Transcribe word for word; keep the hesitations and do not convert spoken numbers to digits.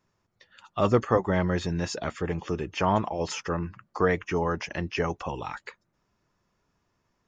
Other programmers in this effort included John Ahlstrom, Greg George, and Joe Polak.